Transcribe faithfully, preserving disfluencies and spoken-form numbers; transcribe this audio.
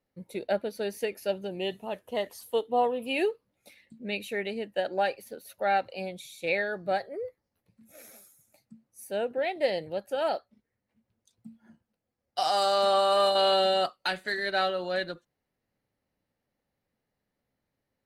to episode six of the Mid Podcast Football Review. Make sure to hit that like, subscribe, and share button. So, Brandon, what's up? Uh, I figured out a way to